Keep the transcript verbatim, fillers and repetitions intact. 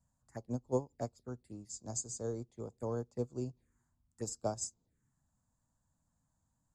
technical expertise necessary to authoritatively discuss